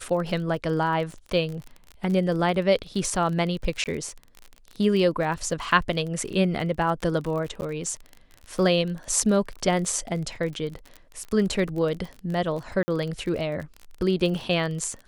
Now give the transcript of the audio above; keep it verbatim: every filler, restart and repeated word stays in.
before him like a live thing, and in the light of it he saw many pictures, heliographs of happenings in and about the laboratories. Flame, smoke dense and turgid, splintered wood, metal hurtling through air, bleeding hands,